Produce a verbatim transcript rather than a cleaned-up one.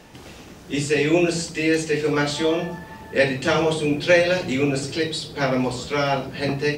I segundas días de filmación editamos un trailer y unos clips para mostrar gente